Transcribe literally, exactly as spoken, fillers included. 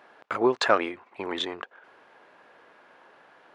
"I will tell you," he resumed.